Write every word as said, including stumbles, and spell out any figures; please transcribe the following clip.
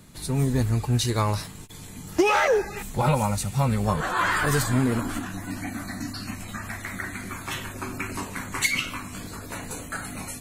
终于变成空气缸了。完了完了，小胖子又忘了，还在桶里了。